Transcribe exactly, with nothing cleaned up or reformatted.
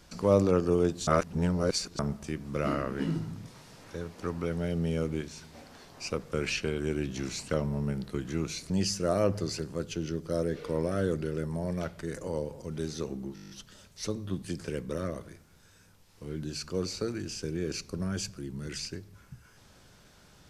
Squadra dove non va essere tanti bravi, il problema è mio di saper scegliere giusto al momento giusto. Sinistra alto, se faccio giocare Colai o delle Monache o, o De Zogus, sono tutti e tre bravi. Poi il discorso è se riescono a esprimersi.